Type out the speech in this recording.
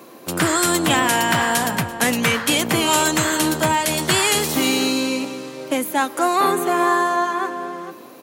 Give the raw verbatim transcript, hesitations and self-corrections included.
ça comme ça.